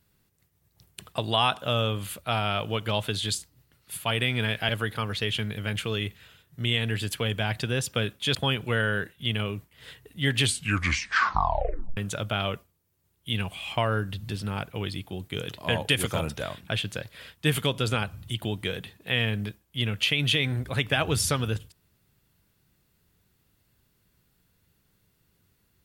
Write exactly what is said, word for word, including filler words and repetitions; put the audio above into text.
a lot of uh, what golf is just fighting, and I, every conversation eventually meanders its way back to this, but just a point where, you know, you're just you're just about, you know, hard does not always equal good. Oh, difficult, without a doubt. I should say. Difficult does not equal good. And, you know, changing, like, that was some of the